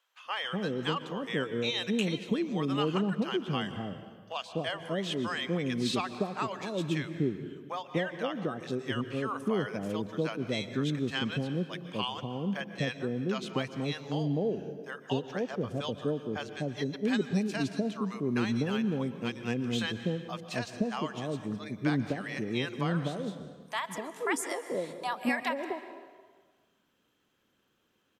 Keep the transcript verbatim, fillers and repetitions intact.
higher than outdoor air, and occasionally more than one hundred times higher. Plus, every spring we get socked with allergens too. Well, Air Doctor is an air purifier that filters out dangerous contaminants like pollen, pet dander, dust mites, and mold. Their Ultra HEPA filter has been independently tested to remove ninety-nine point nine nine percent of tested allergens, including bacteria and viruses. That's impressive. Now, Air Doctor...